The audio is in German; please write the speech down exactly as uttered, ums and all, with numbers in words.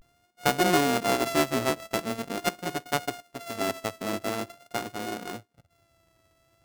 Verbindung mit europäischen Hauptstädten